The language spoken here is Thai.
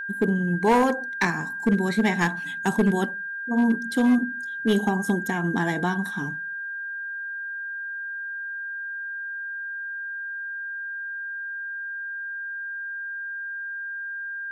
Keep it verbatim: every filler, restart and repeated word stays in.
คุณโบ๊ทอ่าคุณโบ๊ทใช่ไหมคะแล้วคุณโบ๊ทช่วงช่วงมีความทรงจำอะไรบ้างคะ